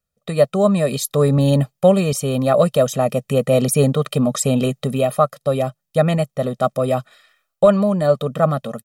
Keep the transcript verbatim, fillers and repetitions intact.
ja tuomioistuimiin, poliisiin ja oikeuslääketieteellisiin tutkimuksiin liittyviä faktoja ja menettelytapoja on muunneltu dramaturgiaan.